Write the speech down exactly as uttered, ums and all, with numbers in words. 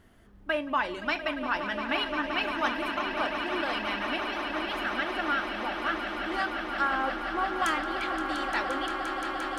เป็นบ่อยหรือไม่เป็นบ่อยมันไม่มันไม่ควรที่จะต้องเกิดขึ้นเลยไงมันไม่มันไม่สามารถที่จะมาบอกว่าเรื่องเอ่อเมื่อวานนี้ทำดีแต่วันนี้